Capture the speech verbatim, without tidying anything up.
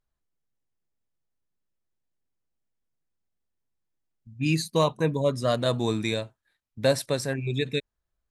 बीस तो आपने बहुत ज्यादा बोल दिया। दस परसेंट मुझे तो